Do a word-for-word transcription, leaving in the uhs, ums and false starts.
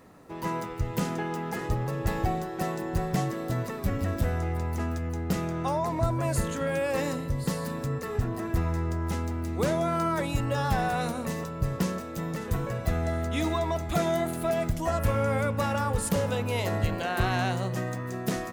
Oh, my mistress, where are you now? You were my perfect lover, but I was living in denial.